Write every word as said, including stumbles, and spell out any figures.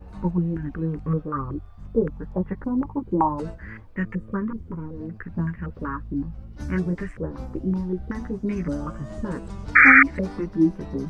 On madly and glad, it was such a comical smile that the slender Solomon could not help laughing, and with a slap that nearly sent his neighbor off his foot, Harry faced his musically.